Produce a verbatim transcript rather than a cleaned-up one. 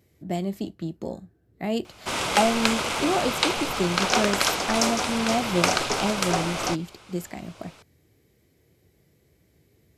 benefit people, right? And you know, it's interesting because I have never ever received this kind of question.